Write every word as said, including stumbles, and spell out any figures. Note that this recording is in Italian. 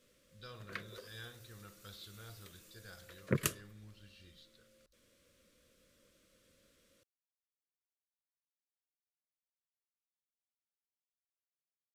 Donnell è anche un appassionato letterario e un musicista.